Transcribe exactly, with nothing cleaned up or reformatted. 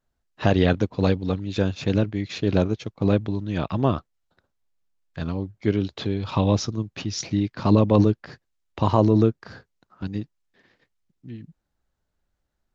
Her yerde kolay bulamayacağın şeyler büyük şehirlerde çok kolay bulunuyor. Ama yani o gürültü, havasının pisliği, kalabalık, pahalılık, hani